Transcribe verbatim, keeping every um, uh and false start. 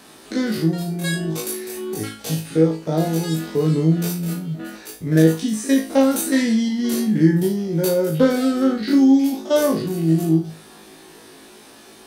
le jour est couvert entre nous, mais qui s'efface et illumine de jour en jour.